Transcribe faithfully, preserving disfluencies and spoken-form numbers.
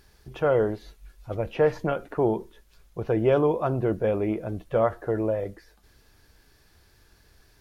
The ters have a chestnut coat with a yellow underbelly and darker legs.